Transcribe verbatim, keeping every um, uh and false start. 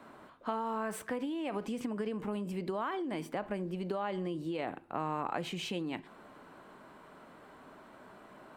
Скорее, вот если мы говорим про индивидуальность, да, про индивидуальные ощущения,